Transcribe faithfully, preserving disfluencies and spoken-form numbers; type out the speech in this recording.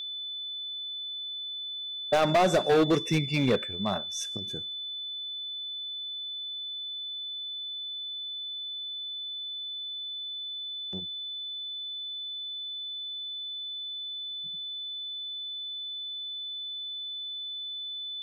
Ben bazen overthinking yapıyorum abi. Sıkıntı yok. Hı.